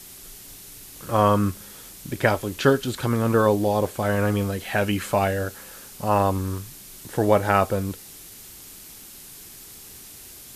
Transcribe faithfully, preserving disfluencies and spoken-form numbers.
Um, the Catholic Church is coming under a lot of fire, and I mean like heavy fire, um, for what happened.